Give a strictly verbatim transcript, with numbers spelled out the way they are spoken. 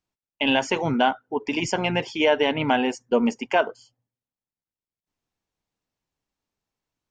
En la segunda, utilizan energía de animales domesticados.